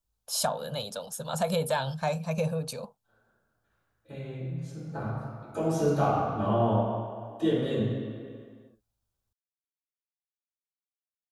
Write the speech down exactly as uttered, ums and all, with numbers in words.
小的那一种是吗？才可以这样，还还可以喝酒。诶，是大公司大，然后店面